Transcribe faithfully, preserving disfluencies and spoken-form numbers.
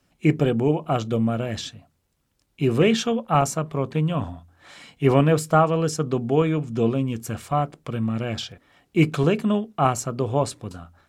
і прибув аж до Мареші. І вийшов Аса проти нього, і вони вставилися до бою в долині Цефат при Мареші. І кликнув Аса до Господа,